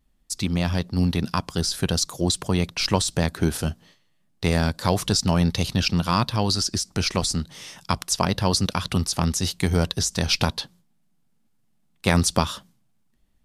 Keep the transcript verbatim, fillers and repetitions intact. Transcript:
die Mehrheit nun den Abriss für das Großprojekt Schlossberghöfe. Der Kauf des neuen Technischen Rathauses ist beschlossen. Ab zweitausendachtundzwanzig gehört es der Stadt. Gernsbach.